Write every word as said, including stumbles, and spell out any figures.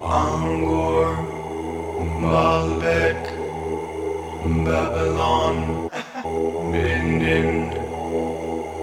Angor, Baalbek, Babylon, Bindin.